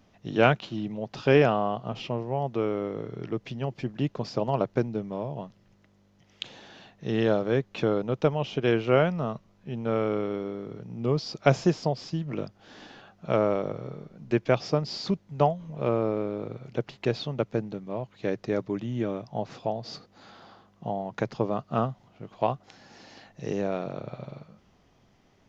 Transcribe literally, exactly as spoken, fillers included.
Il y a un qui montrait un, un changement de l'opinion publique concernant la peine de mort, et avec, euh, notamment chez les jeunes, une, euh, une hausse assez sensible euh, des personnes soutenant euh, l'application de la peine de mort, qui a été abolie euh, en France en quatre-vingt-un, je crois. Et euh,